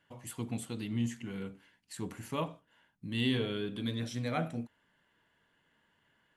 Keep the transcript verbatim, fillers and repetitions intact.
puisse reconstruire des muscles euh, qui soient plus forts. Mais euh, de manière générale, ton